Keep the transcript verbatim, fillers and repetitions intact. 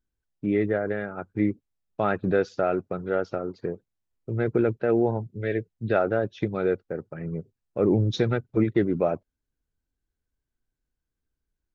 किए जा रहे हैं आखिरी पाँच दस साल पंद्रह साल से, तो मेरे को लगता है वो हम मेरे ज्यादा अच्छी मदद कर पाएंगे, और उनसे मैं खुल के भी बात